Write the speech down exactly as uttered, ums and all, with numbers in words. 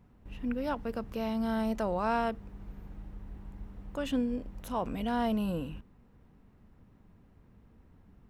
ฉันก็อยากไปกับแกไงแต่ว่าก็ฉันสอบไม่ได้นี่